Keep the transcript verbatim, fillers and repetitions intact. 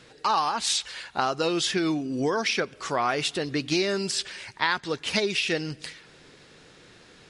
us, uh, those who worship Christ, and begins application